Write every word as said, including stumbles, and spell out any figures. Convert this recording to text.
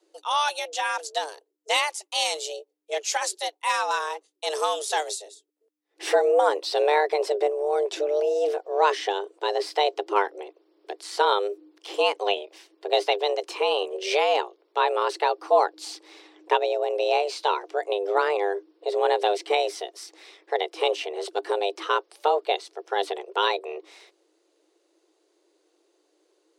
All your job's done. That's Angie, your trusted ally in home services. For months, Americans have been warned to leave Russia by the State Department. But some can't leave because they've been detained, jailed by Moscow courts. W N B A star Brittany Griner is one of those cases. Her detention has become a top focus for President Biden.